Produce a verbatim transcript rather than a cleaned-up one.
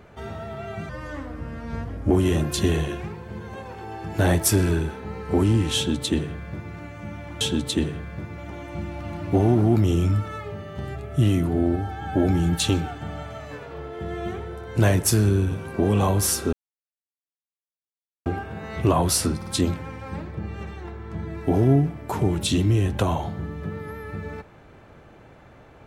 无眼界乃至无意识界，世界无无明，亦无无明尽，乃至无老死，老死尽，无苦集灭道，